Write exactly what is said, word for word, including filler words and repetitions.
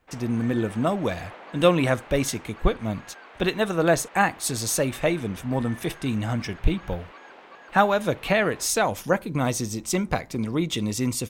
in the middle of nowhere and only have basic equipment, but it nevertheless acts as a safe haven for more than fifteen hundred people. However, CARE itself recognises its impact in the region is insufficient